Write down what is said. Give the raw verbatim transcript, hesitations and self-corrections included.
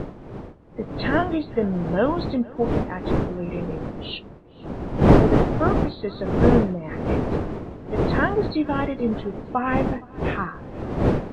The tongue is the most important attribute in English. For the purposes of learning it, the tongue is divided into five halves.